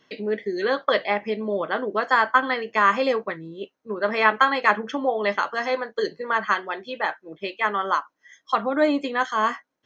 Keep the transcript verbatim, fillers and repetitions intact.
ปิดมือถือเลิกเปิด Airplane Mode แล้วหนูก็จะตั้งนาฬิกาให้เร็วกว่านี้หนูจะพยายามตั้งนาฬิกาทุกชั่วโมงเลยค่ะเพื่อให้มันตื่นขึ้นมาทันวันที่แบบหนูเทคยานอนหลับขอโทษด้วยจริงๆนะคะ